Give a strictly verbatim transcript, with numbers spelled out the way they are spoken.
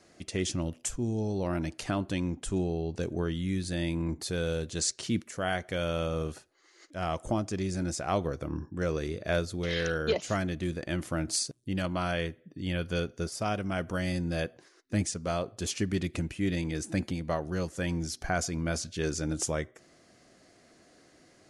computational tool or an accounting tool that we're using to just keep track of uh, quantities in this algorithm, really, as we're yes. trying to do the inference. You know, my, you know, the, the side of my brain that thinks about distributed computing is thinking about real things, passing messages. And it's like,